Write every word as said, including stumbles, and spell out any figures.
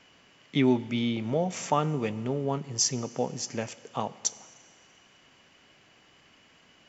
It will be more fun when no one in Singapore is left out.